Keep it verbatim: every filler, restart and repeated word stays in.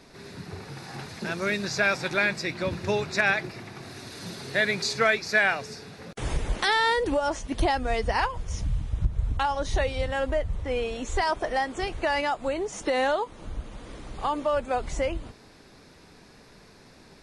And we're in the South Atlantic on Port Tack, heading straight south. And whilst the camera is out, I'll show you a little bit the South Atlantic going upwind still on board Roxy.